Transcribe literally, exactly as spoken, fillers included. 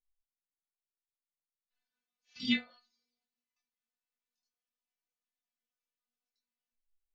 vier